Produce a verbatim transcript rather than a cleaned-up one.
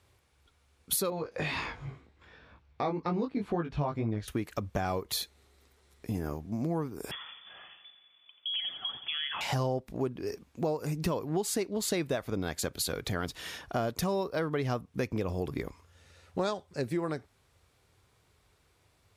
So I'm, I'm looking forward to talking next week about, you know, more help would, well, we'll say, we'll save that for the next episode. Terrence, uh, tell everybody how they can get a hold of you. Well, if you want to